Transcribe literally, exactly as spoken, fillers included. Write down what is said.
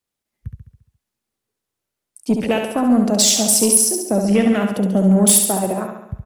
Die Plattform und das Chassis basieren auf dem Renault Spider.